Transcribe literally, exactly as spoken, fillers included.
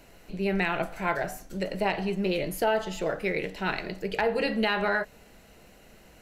the amount of progress th- that he's made in such a short period of time. It's like I would have never